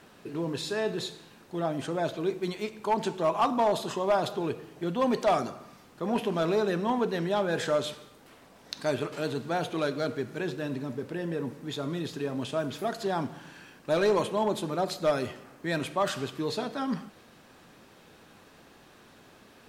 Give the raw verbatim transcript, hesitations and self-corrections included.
Domes sēdes, kurā viņa šo vēstuli, viņa konceptuāli atbalsta šo vēstuli, jo doma ir tāda, ka mums tomēr lieliem novadiem jāvēršās, kā jūs redzat vēstulē, gan pie prezidenta, gan pie premjeru, visām ministrijām un saimnes frakcijām, lai lielos novadus tomēr atstāja vienus pašus bez pilsētām.